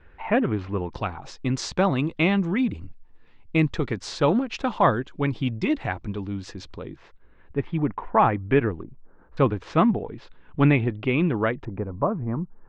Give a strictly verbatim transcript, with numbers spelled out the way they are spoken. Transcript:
head of his little class in spelling and reading, and took it so much to heart when he did happen to lose his place that he would cry bitterly, so that some boys, when they had gained the right to get above him,